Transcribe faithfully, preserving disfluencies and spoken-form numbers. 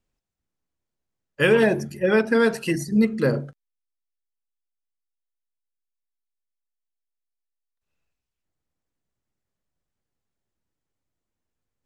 Evet, evet, evet, kesinlikle.